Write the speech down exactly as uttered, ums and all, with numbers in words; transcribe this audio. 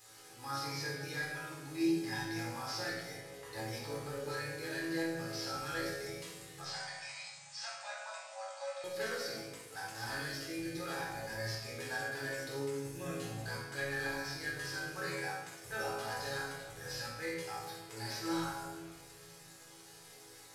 Masih setia menungguinya di rumah sakit dan ikut berbaring di ranjang bersama Lesti. Pasangan ini sempat membuat kontroversi lantaran Lesti Kejora dan Rizky Bilar kala itu mengungkapkan rahasia besar mereka dalam acara The Secret of Leslar.